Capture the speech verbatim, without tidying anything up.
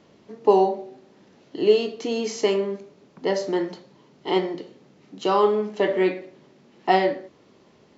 Poh, Lee Ti Seng Desmond and John Frederick Adolphus